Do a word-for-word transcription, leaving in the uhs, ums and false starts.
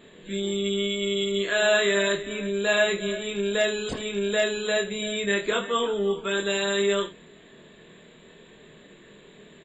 في آيات الله إلا, إلا الذين كفروا فلا يغفرون